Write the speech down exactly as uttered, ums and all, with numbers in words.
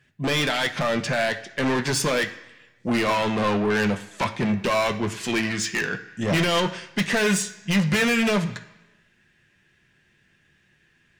made eye contact, and we're just like, we all know we're in a fucking dog with fleas here. Yeah. You know? Because you've been in enough